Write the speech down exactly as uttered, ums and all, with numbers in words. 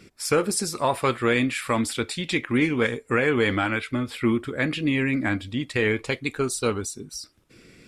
Services offered range from strategic railway, railway management through to engineering and detailed technical services.